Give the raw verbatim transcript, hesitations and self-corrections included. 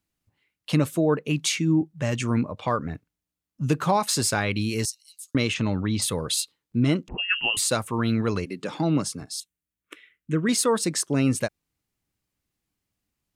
can afford a two-bedroom apartment. The Cough Society is an informational resource meant for suffering related to homelessness. The resource explains that